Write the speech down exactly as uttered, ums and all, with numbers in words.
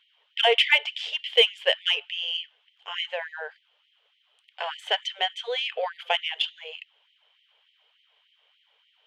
I tried to keep things that might be either uh, sentimentally or financially